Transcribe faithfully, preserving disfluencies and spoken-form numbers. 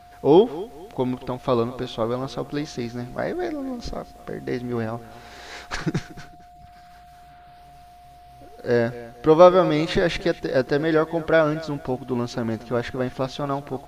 Ou, como estão falando, o pessoal vai lançar o Play seis, né? Vai, vai lançar, perde dez mil reais. É, provavelmente acho que é até melhor comprar antes um pouco do lançamento, que eu acho que vai inflacionar um pouco